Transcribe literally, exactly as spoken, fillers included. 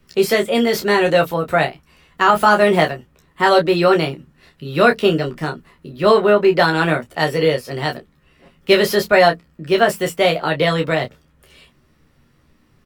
He says, in this manner therefore pray. Our Father in heaven, hallowed be your name. Your kingdom come. Your will be done on earth as it is in heaven. Give us this, give us this day our daily bread.